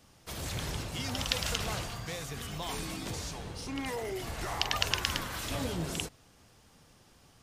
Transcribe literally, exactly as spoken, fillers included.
He who takes a life bears its mark. Slow down.